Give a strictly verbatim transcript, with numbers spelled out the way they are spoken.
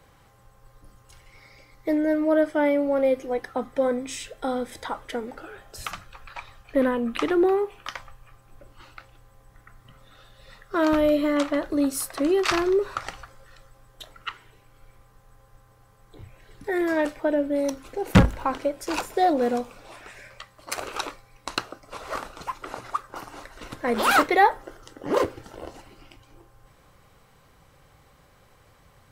And then what if I wanted like a bunch of top drum cards? Then I'd get them all. I have at least three of them. And I put them in the front pockets since they're little. I zip it up.